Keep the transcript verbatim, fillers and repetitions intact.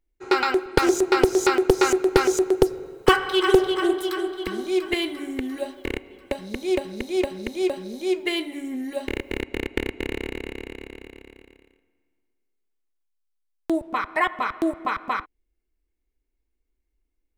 Libellule. Libellule. Upa, rapa, upa, pa.